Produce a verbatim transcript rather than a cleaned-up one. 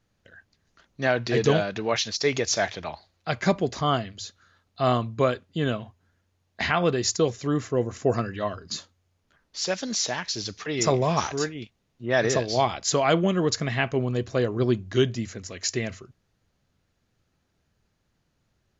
Now, did uh, did Washington State get sacked at all? A couple times, um, but you know, Halliday still threw for over four hundred yards. Seven sacks is a pretty. It's a lot. Pretty, yeah, it it's is. a lot. So I wonder what's going to happen when they play a really good defense like Stanford.